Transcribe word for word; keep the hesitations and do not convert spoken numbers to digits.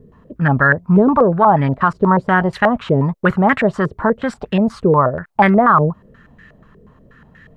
Number, number one in customer satisfaction with mattresses purchased in-store. And now,